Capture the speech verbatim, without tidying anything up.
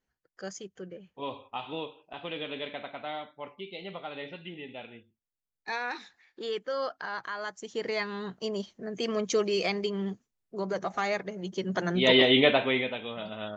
ke situ deh. Oh, aku aku dengar-dengar kata-kata Porky kayaknya bakal ada yang sedih nih ntar nih. Ah, itu uh, alat sihir yang ini nanti muncul di ending Goblet of Fire deh, bikin Iya penentu. iya ingat aku ingat aku.